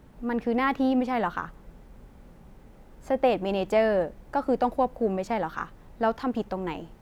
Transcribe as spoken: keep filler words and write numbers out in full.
มันคือหน้าที่ไม่ใช่เหรอคะState Manager ก็คือต้องควบคุมไม่ใช่เหรอคะแล้วทำผิดตรงไหน